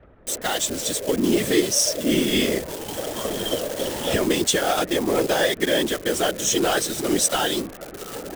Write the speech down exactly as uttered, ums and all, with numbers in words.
os caixas disponíveis e realmente a demanda é grande, apesar dos ginásios não estarem